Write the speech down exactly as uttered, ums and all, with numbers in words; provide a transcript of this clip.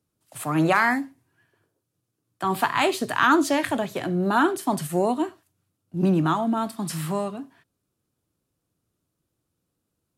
of voor een jaar, dan vereist het aanzeggen dat je een maand van tevoren, minimaal een maand van tevoren,